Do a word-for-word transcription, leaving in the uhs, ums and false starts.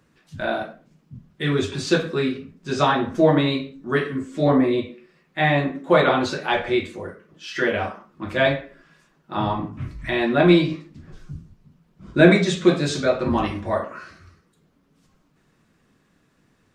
Uh, it was specifically designed for me, written for me, and quite honestly, I paid for it, straight out, okay? Um, and let me, let me just put this about the money part.